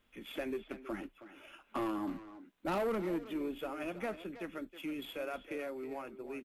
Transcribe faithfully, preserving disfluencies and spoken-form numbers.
send it to print. Um, now what I'm going to do is, um, I've got some different cues set up here. We want to delete